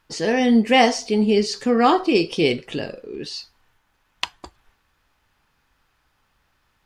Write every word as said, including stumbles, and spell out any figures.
and dressed in his Karate Kid clothes.